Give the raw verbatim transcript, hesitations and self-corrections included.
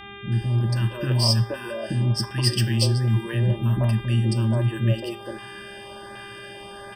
But um, there are some, uh, some of these situations that you're in um, can be in times when you're making